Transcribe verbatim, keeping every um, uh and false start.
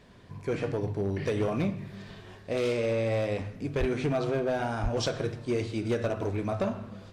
και όχι από εδώ που τελειώνει. Ε, η περιοχή μας βέβαια ως Ακριτική έχει ιδιαίτερα προβλήματα.